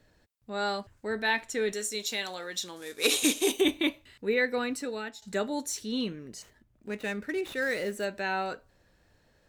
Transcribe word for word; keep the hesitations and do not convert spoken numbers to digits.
Well, we're back to a Disney Channel original movie. We are going to watch Double Teamed, which I'm pretty sure is about